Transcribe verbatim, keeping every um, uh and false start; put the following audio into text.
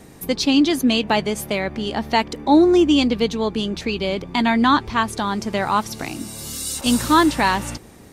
The changes made by this therapy affect only the individual being treated and are not passed on to their offspring. In contrast,